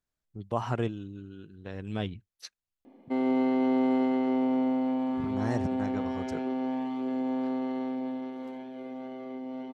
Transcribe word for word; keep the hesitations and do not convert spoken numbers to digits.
البحر ال- الميت. انا عارف انها اجابه خاطئه.